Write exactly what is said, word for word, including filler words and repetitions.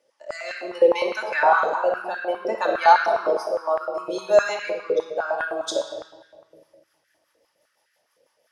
è un elemento che ha radicalmente cambiato il nostro modo di vivere e progettare la luce.